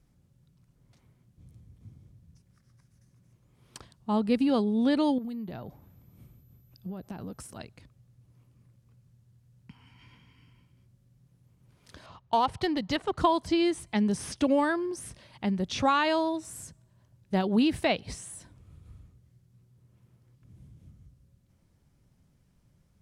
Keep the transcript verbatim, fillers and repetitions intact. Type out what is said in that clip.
I'll give you a little window of what that looks like. Often the difficulties and the storms and the trials that we face